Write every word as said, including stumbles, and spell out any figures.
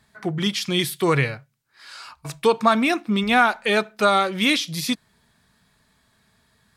публичная история. В тот момент меня эта вещь действительно